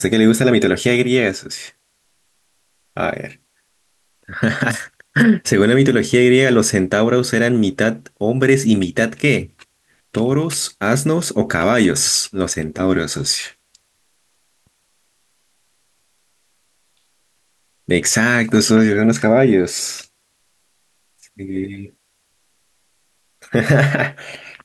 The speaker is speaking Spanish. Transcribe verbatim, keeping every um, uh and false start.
Sé que le gusta la mitología griega, socio. A ver. Según la mitología griega, los centauros eran mitad hombres y mitad ¿qué? ¿Toros, asnos o caballos? Los centauros, socio. Exacto, socio, son los caballos. Sí.